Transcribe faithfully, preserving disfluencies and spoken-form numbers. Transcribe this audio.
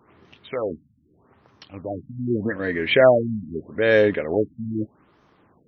So, I was like, getting ready to go shower, go to bed, got to work.